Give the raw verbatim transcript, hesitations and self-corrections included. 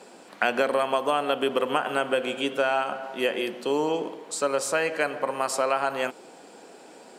agar Ramadan lebih bermakna bagi kita, yaitu selesaikan permasalahan yang